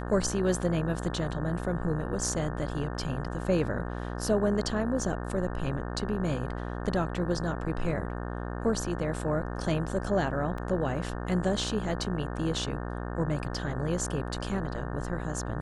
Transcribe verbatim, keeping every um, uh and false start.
Horsey was the name of the gentleman from whom it was said that he obtained the favor, so when the time was up for the payment to be made, the doctor was not prepared. Horsey, therefore, claimed the collateral, the wife, and thus she had to meet the issue, or make a timely escape to Canada with her husband.